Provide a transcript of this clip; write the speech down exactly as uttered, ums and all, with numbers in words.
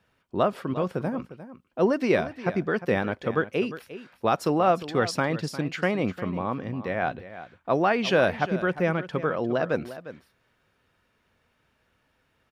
Love from love both, of both of them. Olivia, Olivia happy birthday happy on October eighth. Lots of love Lots to our scientists in training from mom and dad. dad. Elijah, Elijah, happy birthday happy on October eleventh. eleventh.